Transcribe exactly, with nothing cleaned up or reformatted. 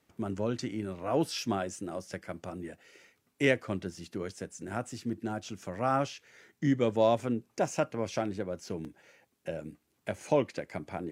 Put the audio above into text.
Man wollte ihn rausschmeißen aus der Kampagne. Er konnte sich durchsetzen. Er hat sich mit Nigel Farage überworfen. Das hat wahrscheinlich aber zum ähm, Erfolg der Kampagne